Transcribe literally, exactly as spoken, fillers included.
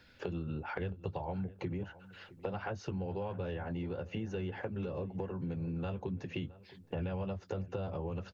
في الحاجات بتعمُّق كبير، فأنا حاسس الموضوع بقى يعني بقى في زي حِمل أكبر من اللي أنا كنت فيه، يعني وأنا في تالتة أو وأنا في